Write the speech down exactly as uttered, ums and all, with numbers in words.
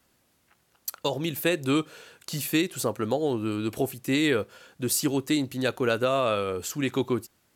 Hormis le fait de kiffer, tout simplement, de, de profiter, de siroter une pina colada euh, sous les cocotiers.